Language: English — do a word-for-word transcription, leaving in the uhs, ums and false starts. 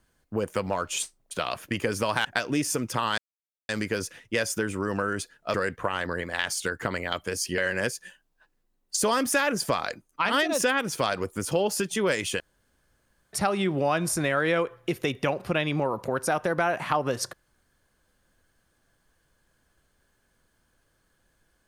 with the March stuff, because they'll have at least some time. And because yes, there's rumors of Metroid Prime Remaster coming out this year, and it's so I'm satisfied. I'm, I'm satisfied with this whole situation. Tell you one scenario, if they don't put any more reports out there about it, how this